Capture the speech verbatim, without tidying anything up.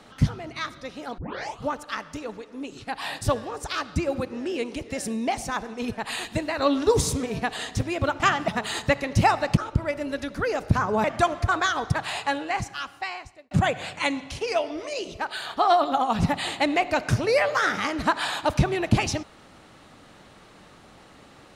coming after him once I deal with me. So once I deal with me and get this mess out of me, then that'll loose me to be able to find that can tell the operate in the degree of power. It don't come out unless I fast and pray and kill me, oh Lord, and make a clear line of communication.